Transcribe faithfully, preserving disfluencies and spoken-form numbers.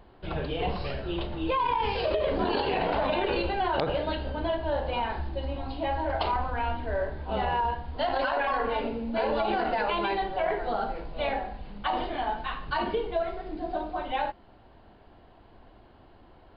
Yes. Yay! There's even a, in like when there's a dance, there's even she has her arm around her. Yeah. That's like around her. And, and, and in the third book, there, I just I, I didn't notice this until someone pointed out.